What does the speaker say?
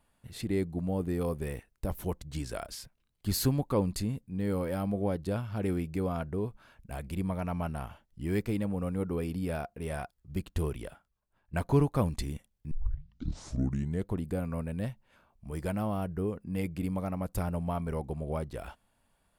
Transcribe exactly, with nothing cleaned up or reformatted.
cirĩ ngumo thĩ yothe ta Fort Jesus. Kisumu County nĩyo ya mũgwanja harĩ ũingĩ wa andũ na ngiri magana mana, yũĩkaine mũno nĩ ũndũ wa iria rĩa Victoria. Nakuru County bũrũri-inĩ kũringana na ũnene, mũigana wa andũ nĩ ngiri magana matano ma mĩrongo mũgwanja.